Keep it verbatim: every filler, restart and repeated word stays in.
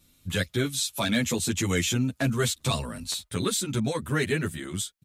objectives, financial situation, and risk tolerance. To listen to more great interviews,